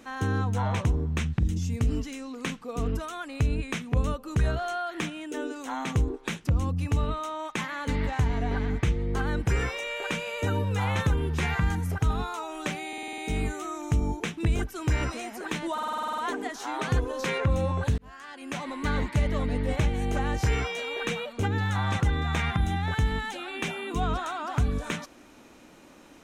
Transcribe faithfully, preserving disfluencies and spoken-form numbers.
信じることに臆病になる時もあるから I'm dreaming just only you 見つめて私私をありのまま受け止めて確かな